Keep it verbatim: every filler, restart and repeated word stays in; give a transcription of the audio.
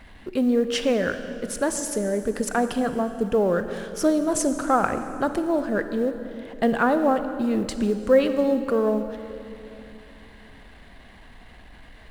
In your chair. It's necessary because I can't lock the door, so you mustn't cry. Nothing will hurt you, and I want you to be a brave little girl